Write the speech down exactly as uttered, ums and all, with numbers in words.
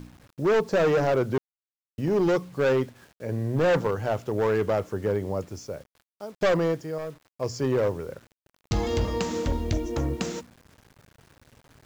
We'll tell you how to do it. You look great and never have to worry about forgetting what to say. I'm Tom Antion. I'll see you over there.